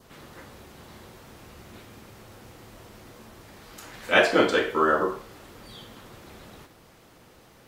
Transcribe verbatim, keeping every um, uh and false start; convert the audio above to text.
That's going to take forever.